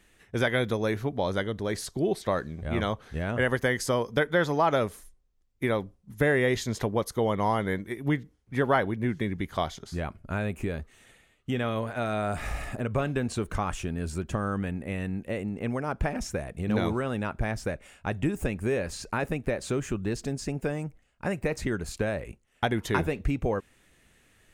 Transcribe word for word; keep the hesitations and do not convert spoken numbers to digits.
Is that going to delay football? Is that going to delay school starting? Yeah. You know, yeah. and everything. So there, there's a lot of, you know, variations to what's going on, and it, we. You're right. We do need to be cautious. Yeah, I think. Uh, You know, uh, an abundance of caution is the term, and, and, and, and we're not past that. You know, no. we're really not past that. I do think this. I think that social distancing thing, I think that's here to stay. I do, too. I think people are